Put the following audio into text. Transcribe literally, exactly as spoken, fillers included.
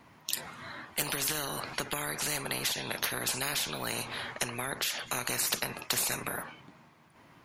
In Brazil, the bar examination occurs nationally in March, August, and December.